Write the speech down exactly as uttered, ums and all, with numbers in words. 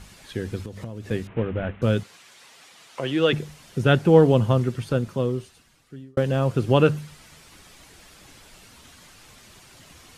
here because they'll probably take a quarterback. But are you like, is that door one hundred percent closed for you right now? Because what if